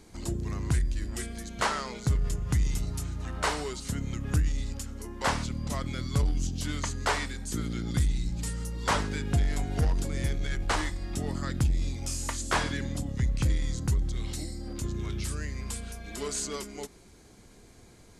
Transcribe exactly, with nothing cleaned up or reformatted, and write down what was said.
Hoping I make it with these pounds of weed. You boys finna read about your partner Lowe's just made it to the league. Like that damn Barkley and that big boy Hakeem. Steady moving keys, but the hoop was my dream. What's up, mo